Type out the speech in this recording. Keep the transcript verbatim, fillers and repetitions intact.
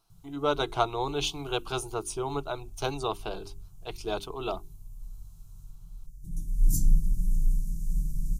gegenüber der kanonischen Repräsentation mit einem Tensorfeld, erklärte Uller.